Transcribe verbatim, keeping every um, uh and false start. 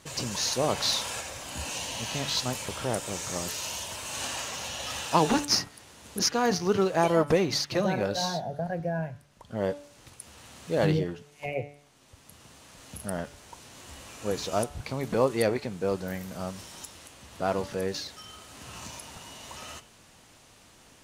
This team sucks. I can't snipe for crap. Oh gosh. Oh what? This guy's literally at our base, killing us. I got a guy. Alright. Get out of here. Hey. Alright. Wait, so I, can we build? Yeah, we can build during um battle phase.